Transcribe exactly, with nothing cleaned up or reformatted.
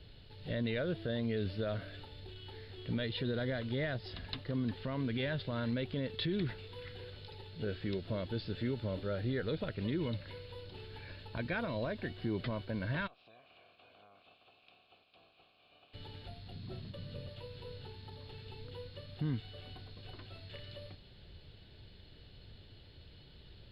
And the other thing is uh, to make sure that I got gas coming from the gas line, making it to the fuel pump. This is the fuel pump right here. It looks like a new one. I got an electric fuel pump in the house. Hmm.